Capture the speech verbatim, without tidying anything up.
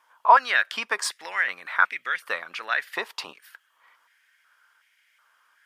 Anya, keep exploring, and happy birthday on July fifteenth.